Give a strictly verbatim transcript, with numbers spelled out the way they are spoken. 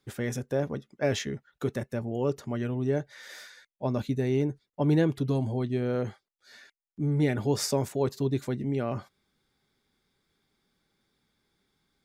fejezete, vagy első kötete volt, magyarul ugye, annak idején, ami nem tudom, hogy uh, milyen hosszan folytatódik, vagy mi a